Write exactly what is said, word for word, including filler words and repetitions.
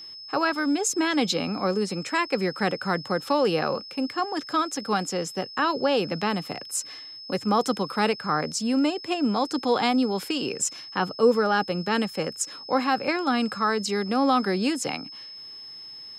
However, mismanaging or losing track of your credit card portfolio can come with consequences that outweigh the benefits. With multiple credit cards, you may pay multiple annual fees, have overlapping benefits, or have airline cards you're no longer using.